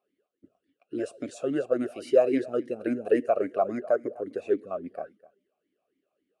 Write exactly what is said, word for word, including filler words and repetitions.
Les persones beneficiàries no tindran dret a reclamar cap aportació econòmica.